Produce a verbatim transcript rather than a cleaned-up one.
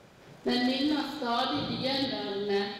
Men minnas stadigt igenvärme